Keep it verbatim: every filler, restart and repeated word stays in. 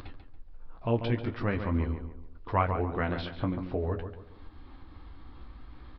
"I'll take the tray from you," cried old Grannis, coming forward.